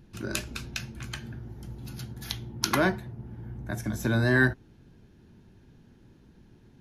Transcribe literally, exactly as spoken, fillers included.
the, the back. That's gonna sit in there.